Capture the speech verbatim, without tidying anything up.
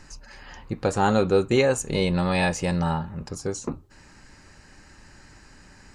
Y pasaban los dos días y no me hacían nada. Entonces